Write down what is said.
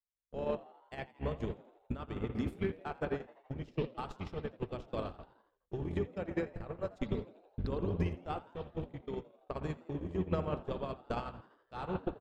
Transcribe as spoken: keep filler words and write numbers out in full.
পথ এক নজর নামে লিফলেট আকারে উনিশশো আশি সনে প্রকাশ করা হয়। অভিযোগকারীদের ধারণা ছিল দরুদি তার সম্পর্কিত তাদের অভিযোগনামার জবাব দান কারো